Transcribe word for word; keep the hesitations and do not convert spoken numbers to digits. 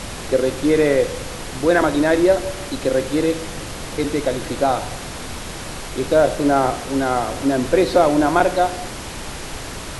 que requiere buena maquinaria y que requiere gente calificada. Esta es una, una, una empresa, una marca